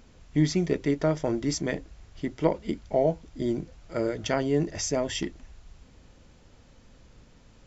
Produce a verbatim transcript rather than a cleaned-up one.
using the data from this map he plotted it all in a giant Excel sheet